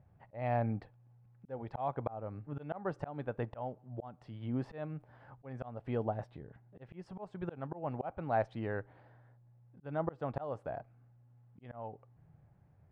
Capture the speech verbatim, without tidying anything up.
and that we talk about him, the numbers tell me that they don't want to use him when he's on the field last year. If he's supposed to be their number one weapon last year, the numbers don't tell us that. You know,